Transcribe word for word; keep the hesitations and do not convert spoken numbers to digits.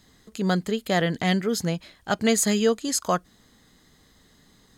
की मंत्री Karen Andrews ने अपने सहयोगी स्कॉट